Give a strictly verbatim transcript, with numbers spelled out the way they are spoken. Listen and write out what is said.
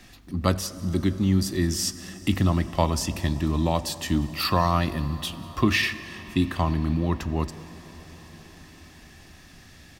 But the good news is economic policy can do a lot to try and push the economy more towards